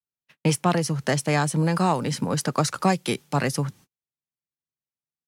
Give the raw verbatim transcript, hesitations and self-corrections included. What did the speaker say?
niistä parisuhteista jää semmoinen kaunis muisto, koska kaikki parisuhteet